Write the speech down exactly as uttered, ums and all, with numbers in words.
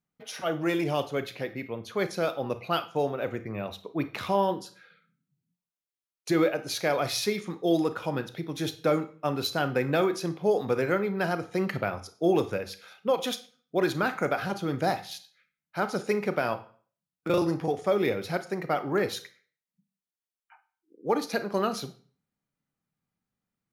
try really hard to educate people on Twitter, on the platform and everything else, but we can't do it at the scale. I see from all the comments, people just don't understand. They know it's important, but they don't even know how to think about all of this. Not just what is macro, but how to invest, how to think about building portfolios, how to think about risk. What is technical analysis?